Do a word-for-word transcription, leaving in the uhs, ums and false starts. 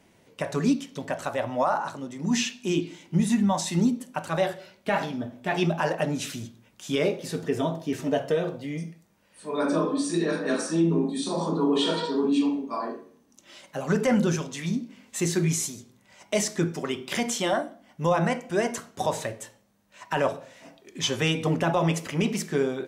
catholique, donc à travers moi, Arnaud Dumouche, et musulman sunnite à travers Karim, Karim Al-Hanifi, qui est, qui se présente, qui est fondateur du... Fondateur du C R R C, donc du Centre de recherche des religions comparées. Alors le thème d'aujourd'hui, c'est celui-ci. Est-ce que pour les chrétiens, Mohammed peut être prophète? Alors, je vais donc d'abord m'exprimer, puisque